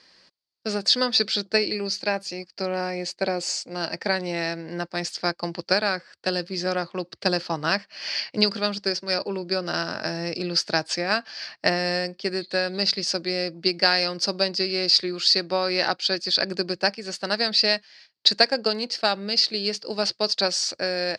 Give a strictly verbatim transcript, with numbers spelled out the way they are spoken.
Zatrzymam się przy tej ilustracji, która jest teraz na ekranie na państwa komputerach, telewizorach lub telefonach. Nie ukrywam, że to jest moja ulubiona e, ilustracja. E, Kiedy te myśli sobie biegają, co będzie jeśli, już się boję, a przecież, a gdyby tak, i zastanawiam się, czy taka gonitwa myśli jest u was podczas e,